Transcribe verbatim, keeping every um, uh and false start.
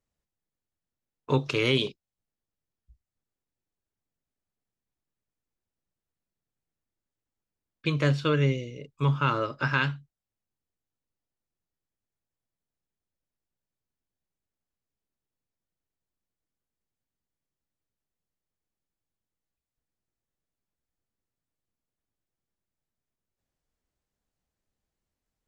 Ok, pintar sobre mojado, ajá.